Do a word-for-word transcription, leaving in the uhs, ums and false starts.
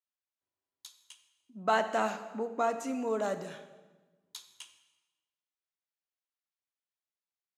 Bàtà pupa tí mo rà dà?